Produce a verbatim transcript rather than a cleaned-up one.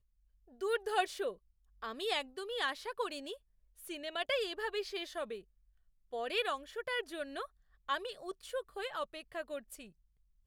দুর্ধর্ষ! আমি একদমই আশা করিনি সিনেমাটা এভাবে শেষ হবে। পরের অংশটার জন্য আমি উৎসুক হয়ে অপেক্ষা করছি।